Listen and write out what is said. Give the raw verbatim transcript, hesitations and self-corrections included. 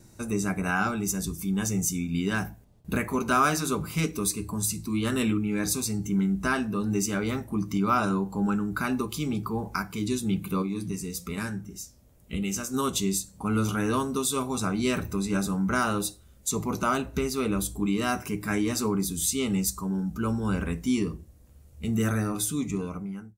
desagradables a su fina sensibilidad. Recordaba esos objetos que constituían el universo sentimental donde se habían cultivado, como en un caldo químico, aquellos microbios desesperantes. En esas noches, con los redondos ojos abiertos y asombrados, soportaba el peso de la oscuridad que caía sobre sus sienes como un plomo derretido. En derredor suyo dormían